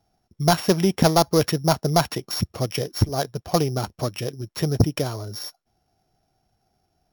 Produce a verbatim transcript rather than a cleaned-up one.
Massively collaborative mathematics projects like the Polymath project with Timothy Gowers.